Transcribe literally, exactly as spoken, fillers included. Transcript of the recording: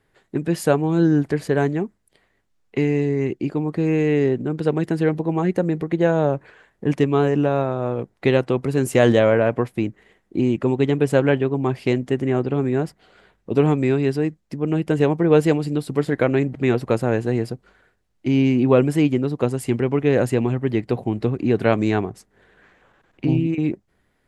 empezamos el tercer año eh, y como que nos empezamos a distanciar un poco más y también porque ya el tema de la, que era todo presencial ya, ¿verdad? Por fin. Y como que ya empecé a hablar yo con más gente, tenía otros amigos, otros amigos y eso, y tipo nos distanciamos, pero igual seguíamos siendo súper cercanos y me iba a su casa a veces y eso. Y igual me seguí yendo a su casa siempre porque hacíamos el proyecto juntos y otra amiga más. Mm. Y